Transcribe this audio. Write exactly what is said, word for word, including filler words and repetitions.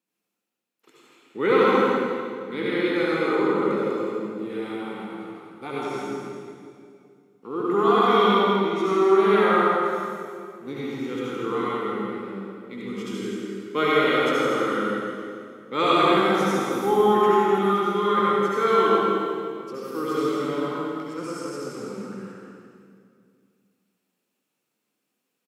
Well, maybe that other yeah, that is Urdurago. He's over there. I think he's just Urdurago in English too. But yeah, that's right. Well, I guess it's the forge. Let's go. It's our first episode.